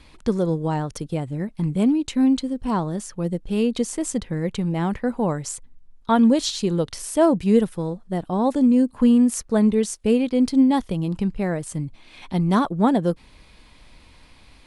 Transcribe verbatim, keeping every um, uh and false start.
a little while together, and then returned to the palace, where the page assisted her to mount her horse, on which she looked so beautiful that all the new queen's splendors faded into nothing in comparison, and not one of the